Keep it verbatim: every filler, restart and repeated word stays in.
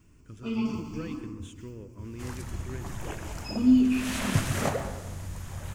Because that little break in the straw on the edge of the bridge.